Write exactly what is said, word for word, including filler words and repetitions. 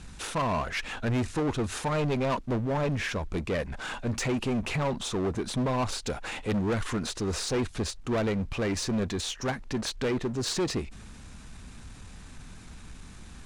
Farge, and he thought of finding out the wine shop again and taking counsel with its master in reference to the safest dwelling place in a distracted state of the city.